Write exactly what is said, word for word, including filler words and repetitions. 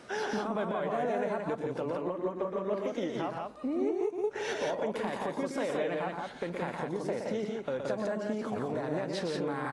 มาบ่อยๆได้เลยนะครับเดี๋ยวผมจะลดลดลดลดลดลดให้อีกครับบอกว่าเป็นแขกคนพิเศษเลยนะครับเป็นแขกคนพิเศษที่เจ้าหน้าที่ของโรงแรมเนี่ยเชิญมา